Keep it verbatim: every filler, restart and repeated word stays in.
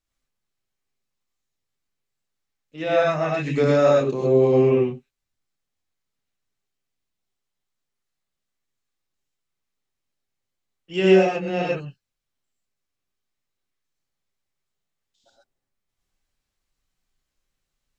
Iya, ada juga betul. Iya, benar.